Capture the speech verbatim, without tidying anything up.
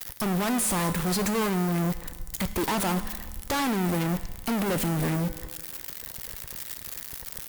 On one side was a drawing room, at the other, dining room and living room.